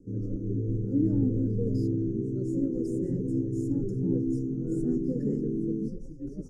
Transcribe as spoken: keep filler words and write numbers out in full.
Rue Henri Baudson, zéro sept, cent trente, Saint-Péray.